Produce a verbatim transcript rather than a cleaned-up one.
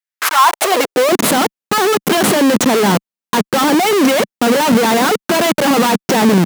बहुत प्रसन्न छलाह आ कहलनि जे हमरा व्यायाम करैत रहबाक चाही।